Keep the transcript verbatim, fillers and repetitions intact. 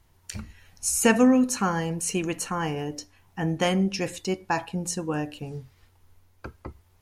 Several times he retired and then drifted back into working.